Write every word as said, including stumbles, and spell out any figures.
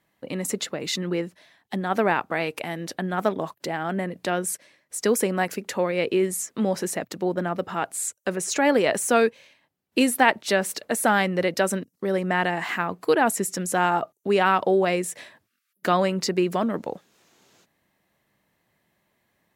in a situation with another outbreak and another lockdown, and it does still seem like Victoria is more susceptible than other parts of Australia. So is that just a sign that it doesn't really matter how good our systems are, we are always going to be vulnerable?